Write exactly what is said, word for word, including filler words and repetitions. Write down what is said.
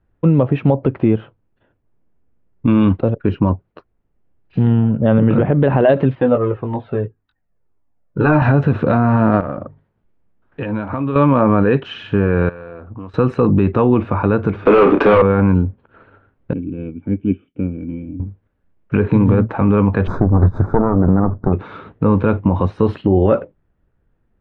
يكون مفيش مط كتير. امم مفيش مط. امم يعني مش بحب الحلقات الفيلر اللي في النص دي. لا هتبقى، يعني الحمد لله ما ما لقيتش آه، مسلسل بيطول في حلقات الفيلر بتاعه يعني ال- ال- الحاجات اللي شفتها يعني. بريكنج باد امم الحمد لله ما كانش فيه فيلر، لان انا كنت زي ما قلت لك مخصص له وقت